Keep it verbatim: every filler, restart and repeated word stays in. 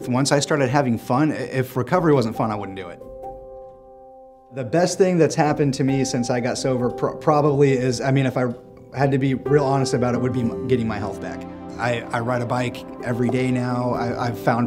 Once I started having fun, if recovery wasn't fun, I wouldn't do it. The best thing that's happened to me since I got sober pro probably is, I mean, if I had to be real honest about it, would be getting my health back. I, I ride a bike every day now. I, I've found